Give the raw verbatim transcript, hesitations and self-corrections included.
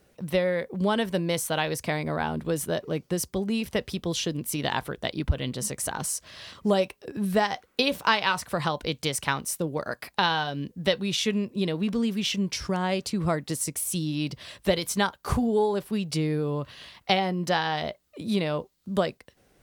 there, one of the myths that I was carrying around was that like this belief that people shouldn't see the effort that you put into success. Like that if I ask for help, it discounts the work. Um, that we shouldn't, you know, we believe we shouldn't try too hard to succeed, that it's not cool if we do. And, uh, you know, like